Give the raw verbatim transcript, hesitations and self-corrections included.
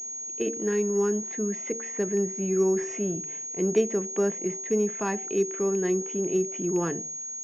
eight nine one two six seven zero C and date of birth is twenty-fifth April nineteen eighty-one.